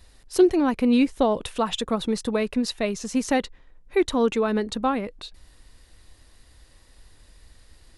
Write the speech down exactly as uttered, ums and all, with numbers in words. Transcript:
Something like a new thought flashed across Mister Wakem's face as he said, "Who told you I meant to buy it?"